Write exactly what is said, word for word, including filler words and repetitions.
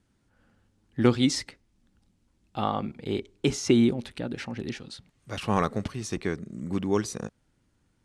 le risque euh, et essayer en tout cas de changer des choses. Bah, je crois qu'on l'a compris, c'est que Good Walls